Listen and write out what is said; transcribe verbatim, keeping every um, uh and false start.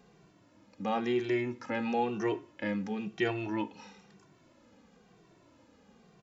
Bali Lane, Cranborne Road and Boon Tiong Road.